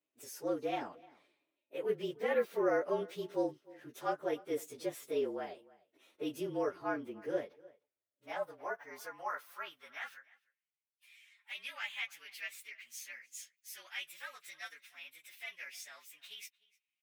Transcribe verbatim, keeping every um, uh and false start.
to slow down. It would be better for our own people who talk like this to just stay away. They do more harm than good. Now the workers are more afraid than ever. I knew I had to address their concerns, so I developed another plan to defend ourselves in case...